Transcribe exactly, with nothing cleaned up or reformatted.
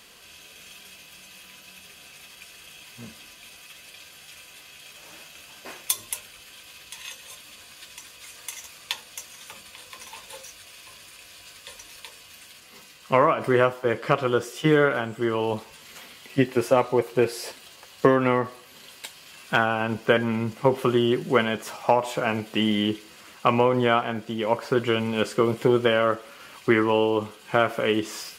All right, we have the catalyst here, and we will heat this up with this burner, and then hopefully when it's hot and the ammonia and the oxygen is going through there, we will have a